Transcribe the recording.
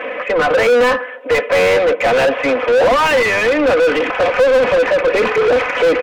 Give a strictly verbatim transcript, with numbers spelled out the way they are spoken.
próxima reina de P M Canal cinco. ¡Ay, venga, los disparos!